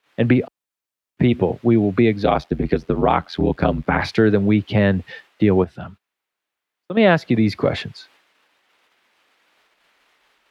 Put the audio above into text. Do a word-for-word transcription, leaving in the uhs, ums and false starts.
and be people. We will be exhausted because the rocks will come faster than we can deal with them. Let me ask you these questions.